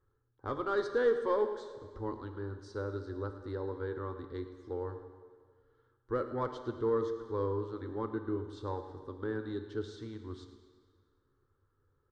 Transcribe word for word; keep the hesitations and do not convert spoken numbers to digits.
"Have a nice day, folks," a portly man said as he left the elevator on the eighth floor. Brett watched the doors close, and he wondered to himself if the man he had just seen was